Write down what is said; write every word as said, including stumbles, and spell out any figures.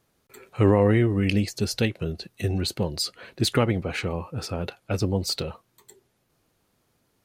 Hariri released a statement in response, describing Bashar Assad as a monster.